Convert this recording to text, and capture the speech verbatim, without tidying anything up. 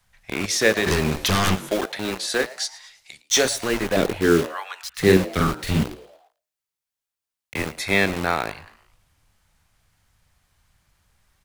He said it in John fourteen six. He just laid it out here in Romans ten thirteen and ten nine.